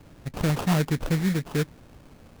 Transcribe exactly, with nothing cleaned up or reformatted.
La création a été prévue le siècle.